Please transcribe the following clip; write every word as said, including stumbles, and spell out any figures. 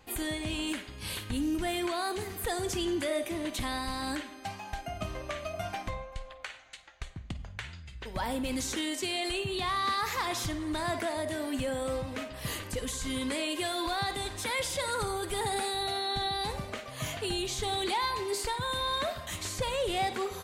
醉，因为我们曾经的歌唱。外面的世界里呀，什么歌都有，就是没有我的这首歌。一首两首谁也不